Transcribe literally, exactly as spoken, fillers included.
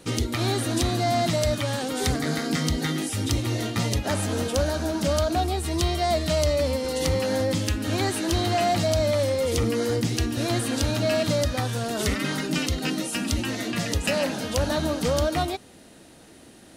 Ngizinikele